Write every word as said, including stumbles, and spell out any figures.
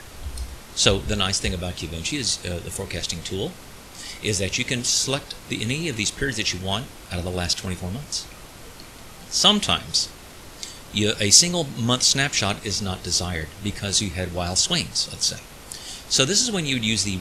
So the nice thing about DaVinci is uh, the forecasting tool is that you can select the, any of these periods that you want out of the last twenty-four months. Sometimes you, a single month snapshot is not desired because you had wild swings, let's say. So this is when you would use the